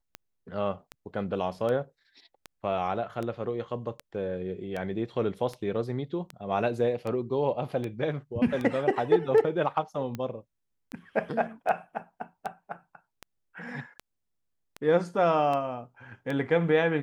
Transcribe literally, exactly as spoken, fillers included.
اه وكان بالعصايه. فعلاء خلى فاروق يخبط، آه، يعني دي يدخل الفصل يرازي ميتو، قام علاء زي فاروق جوه وقفل الباب وقفل الباب الحديد وفضل حبسه من بره. يا اسطى اللي كان بيعمل